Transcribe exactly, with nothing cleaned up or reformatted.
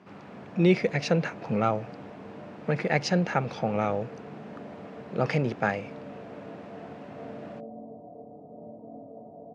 นี่คือแอคชั่นไทม์ของเรามันคือแอคชั่นไทม์ของเราเราแค่หนีไป